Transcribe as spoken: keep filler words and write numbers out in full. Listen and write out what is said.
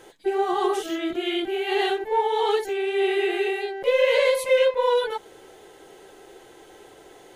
有时你念过君，一去不能。